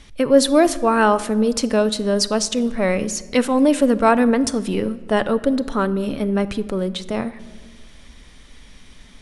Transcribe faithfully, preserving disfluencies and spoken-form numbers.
It was worthwhile for me to go to those western prairies, if only for the broader mental view that opened upon me in my pupillage there.